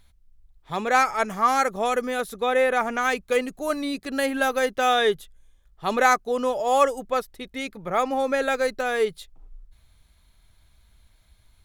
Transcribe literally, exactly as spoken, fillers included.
हमरा अन्हार घरमे असगरे रहनाइ कनिको नीक नहि लगैत अछि, हमरा कोनो आओर उपस्थितिक भ्रम होमय लगैत अछि।